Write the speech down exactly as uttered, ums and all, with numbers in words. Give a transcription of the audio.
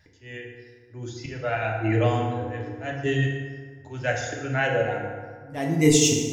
که روسیه و ایران رفاقت گذشته رو ندارن. دلیلش چیه؟